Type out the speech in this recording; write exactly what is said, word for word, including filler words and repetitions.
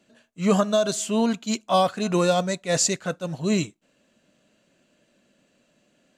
یوحنا رسول کی آخری رویا میں کیسے ختم ہوئی؟